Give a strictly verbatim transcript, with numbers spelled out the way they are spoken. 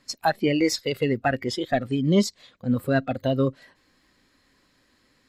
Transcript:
hacia el ex jefe de Parques y Jardines cuando fue apartado